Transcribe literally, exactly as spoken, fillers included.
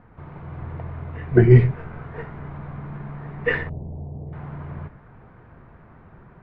Me.